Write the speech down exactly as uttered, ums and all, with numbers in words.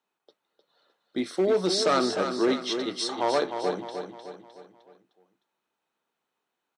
Before the sun had reached its high point,